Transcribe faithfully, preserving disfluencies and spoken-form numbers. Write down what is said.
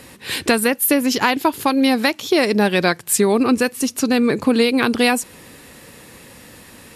Da setzt er sich einfach von mir weg hier in der Redaktion und setzt sich zu dem Kollegen Andreas